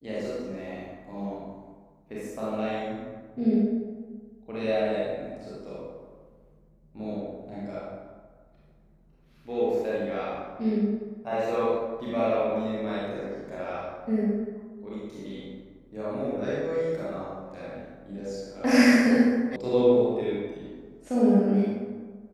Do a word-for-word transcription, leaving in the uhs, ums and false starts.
いや、ちょっとね、このフェスパの ライン、うん。これあれやね、ちょっと、もうなんか、某二人が、うん、最初、ギバラをにねんまえに行った時から、うん、こう一気に、いや、もうライブはいいかな、みたいな言い出したから、滞ってるっていう。そうなのね。